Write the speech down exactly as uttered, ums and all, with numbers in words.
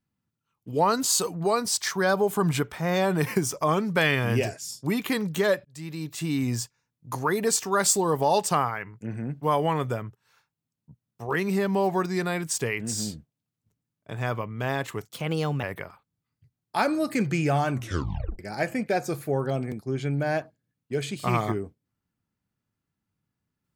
Once once travel from Japan is unbanned, yes, we can get D D T's greatest wrestler of all time. Mm-hmm. Well, one of them. Bring him over to the United States mm-hmm. and have a match with Kenny Omega. I'm looking beyond Kenny Omega. I think that's a foregone conclusion, Matt. Yoshihiko. Uh-huh.